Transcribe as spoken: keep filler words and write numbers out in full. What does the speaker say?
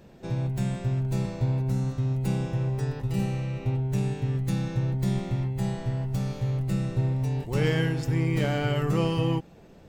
Where's the arrow?